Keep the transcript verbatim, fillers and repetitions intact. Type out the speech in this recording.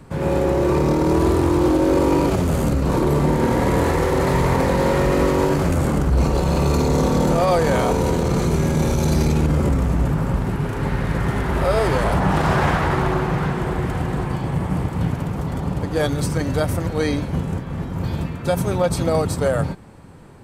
Again, this thing definitely, definitely lets you know it's there.